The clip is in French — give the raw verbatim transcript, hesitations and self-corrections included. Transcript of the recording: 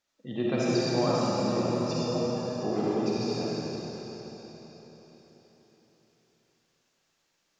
Il est assez souvent assisté en participant aux folies sociales.